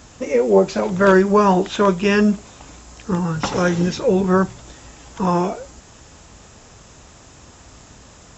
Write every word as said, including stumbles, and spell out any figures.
it works out very well. So again, uh, sliding this over, uh,